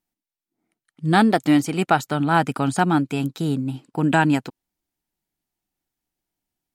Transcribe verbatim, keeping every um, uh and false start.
Nanda työnsi lipaston laatikon saman tien kiinni, kun Danja tuli.